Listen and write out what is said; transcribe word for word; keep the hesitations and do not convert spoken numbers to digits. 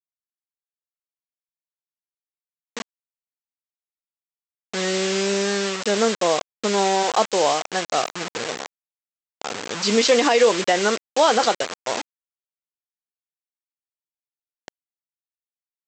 へえ、じゃあなんか、その後は、なんか、なんていうのかな、あの、事務所に入ろうみたいなのはなかったのか？